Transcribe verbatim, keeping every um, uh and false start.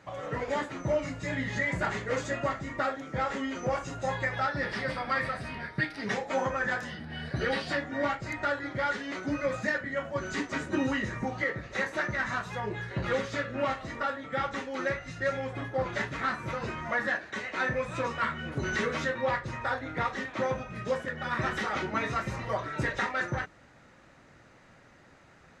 Eu gosto com inteligência, eu chego aqui, tá ligado, e mostro qualquer da leveza. Mas assim, pique rouco, rola de ali. Eu chego aqui, tá ligado, e com meu Zeb eu vou te destruir, porque essa que é a razão. Eu chego aqui, tá ligado, moleque, demonstro qualquer razão. Mas é, é emocionado. Eu chego aqui, tá ligado, e provo que você tá arrasado. Mas assim, ó, você tá mais pra...